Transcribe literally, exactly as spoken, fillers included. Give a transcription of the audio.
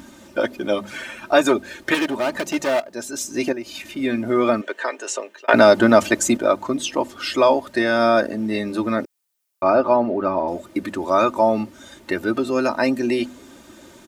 Ja, genau. Also Periduralkatheter, das ist sicherlich vielen Hörern bekannt, das ist so ein kleiner, dünner, flexibler Kunststoffschlauch, der in den sogenannten Epiduralraum oder auch Epiduralraum der Wirbelsäule eingelegt